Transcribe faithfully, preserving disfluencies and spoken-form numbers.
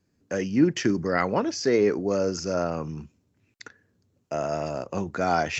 a YouTuber. I want to say it was um uh oh gosh,